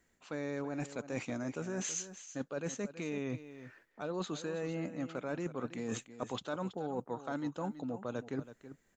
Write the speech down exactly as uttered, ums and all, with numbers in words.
fue buena estrategia, ¿no? Entonces, me parece que algo sucede ahí en, en Ferrari porque es- apostaron por, por Hamilton como para que él